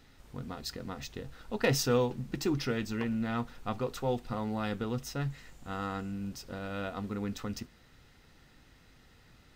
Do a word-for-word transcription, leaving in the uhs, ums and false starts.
We might just get matched here. Okay, so the two trades are in now. I've got twelve pound liability, and uh, I'm going to win twenty.